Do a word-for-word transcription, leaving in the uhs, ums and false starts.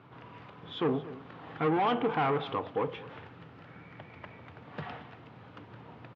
So I want to have a stopwatch.